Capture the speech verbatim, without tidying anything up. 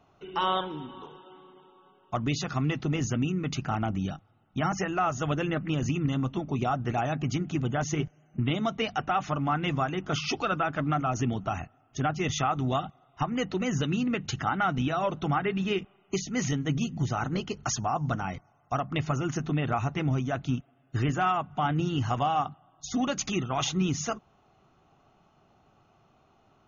और बेशक हमने तुम्हें जमीन में ठिकाना दिया। यहाँ से अल्लाह अज़्ज़ व जल ने अपनी अजीम नेमतों को याद दिलाया कि जिनकी वजह से नेमतें अता फरमाने वाले का शुक्र अदा करना लाजिम होता है। चुनांचे इरशाद हुआ, हमने तुम्हें जमीन में ठिकाना दिया और तुम्हारे लिए इसमें जिंदगी गुजारने के असबाब बनाए और अपने फजल से तुम्हें राहतें मुहैया की। ग़िज़ा, पानी, हवा, सूरज की रोशनी सब